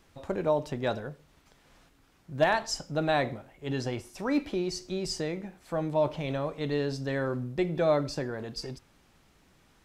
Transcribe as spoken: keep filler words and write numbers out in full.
Put it all together. That's the Magma. It is a three-piece e-cig from Volcano. It is their big dog cigarette. It's, it's